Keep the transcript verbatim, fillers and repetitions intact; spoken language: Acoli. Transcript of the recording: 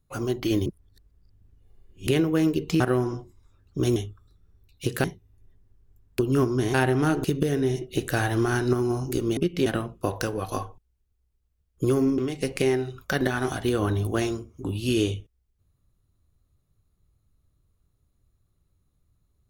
wa me dini gin weng gitye marom menye eka kunyo me kare mag kibene i kare ma nongo gimi bitiro poke woko nyum me keken ka dano aryo ni weng guye